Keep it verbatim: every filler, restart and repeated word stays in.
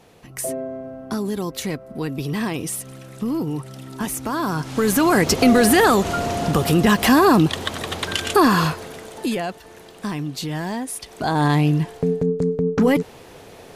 A little trip would be nice. Ooh, a spa resort in Brazil. Booking dot com. Ah, yep, I'm just fine. What